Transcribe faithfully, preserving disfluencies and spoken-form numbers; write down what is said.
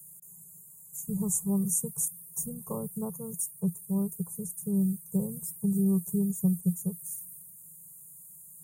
She has won sixteen gold medals at World Equestrian Games and European Championships.